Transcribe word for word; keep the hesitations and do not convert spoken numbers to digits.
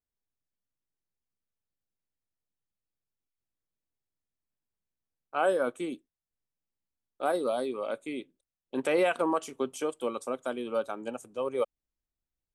ايوه اكيد. ايوه ايوه اكيد. انت ايه اخر ماتش كنت شفته ولا اتفرجت عليه دلوقتي عندنا في الدوري؟